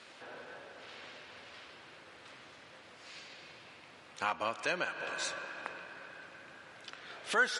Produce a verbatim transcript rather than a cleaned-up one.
How about them apples? First